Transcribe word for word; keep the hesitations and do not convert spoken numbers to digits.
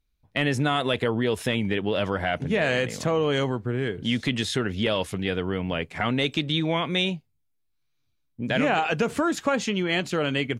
and is not like a real thing that will ever happen. Yeah, to it's totally overproduced. You could just sort of yell from the other room, like, how naked do you want me? I don't yeah, the first question you answer on a naked